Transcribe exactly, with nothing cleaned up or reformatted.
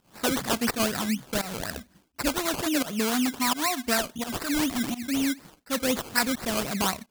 first episode on failure. Take a listen to what Lauren McConnell, Brett Westerman, and Anthony Coppola had to say about